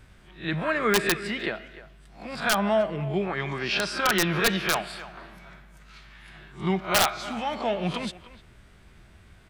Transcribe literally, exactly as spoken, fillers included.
Les bons et les mauvais sceptiques, contrairement aux bons et aux mauvais chasseurs, il y a une vraie différence. Donc voilà, souvent quand on tombe